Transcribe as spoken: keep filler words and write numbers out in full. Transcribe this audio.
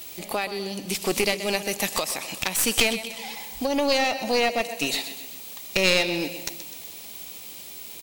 el cual discutir algunas de estas cosas. Así que, bueno, voy a, voy a partir. Eh,